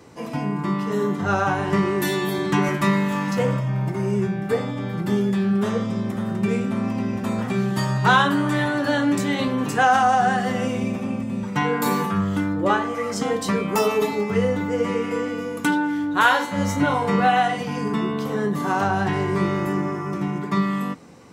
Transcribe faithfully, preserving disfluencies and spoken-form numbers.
You can hide, take me, break me, make me unrelenting tide. Wiser to go with it, as there's nowhere you can hide.